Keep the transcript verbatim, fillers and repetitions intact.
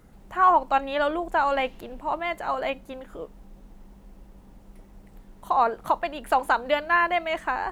ถ้าออกตอนนี้แล้วลูกจะเอาอะไรกินพ่อแม่จะเอาอะไรกินคือขอขอเป็นอีกสองสามเดือนหน้าได้ไหมคะ